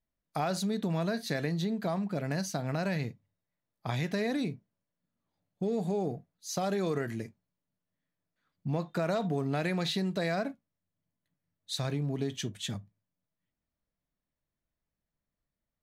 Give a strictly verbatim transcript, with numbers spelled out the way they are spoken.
आज मी तुम्हाला चॅलेंजिंग काम करण्यास सांगणार आहे. आहे तयारी? हो हो, सारे ओरडले. मग करा बोलणारे मशीन तयार. सारी मुले चुपचाप.